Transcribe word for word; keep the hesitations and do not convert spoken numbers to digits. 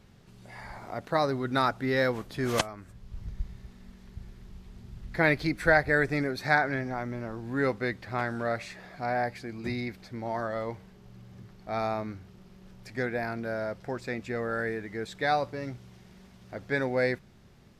I probably would not be able to um, kind of keep track of everything that was happening. I'm in a real big time rush. I actually leave tomorrow um, to go down to Port Saint Joe area to go scalloping. I've been away